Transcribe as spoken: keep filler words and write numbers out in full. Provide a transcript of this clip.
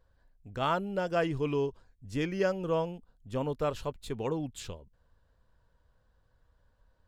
গান নাগাই হল জেলিয়াংরং জনতার সবচেয়ে বড় উৎসব।